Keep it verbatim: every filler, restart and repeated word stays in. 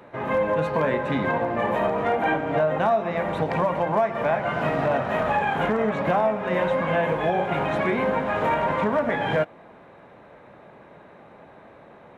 display team. And uh, now the Imps will throttle right back and uh, cruise down the Esplanade at walking speed. Terrific. Uh,